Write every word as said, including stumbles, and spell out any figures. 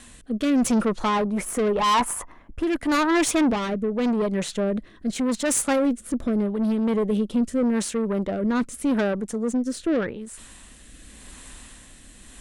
"Again," Tink replied. "You silly ass." Peter could not understand why, but Wendy understood, and she was just slightly disappointed when he admitted that he came to the nursery window, not to see her, but to listen to stories.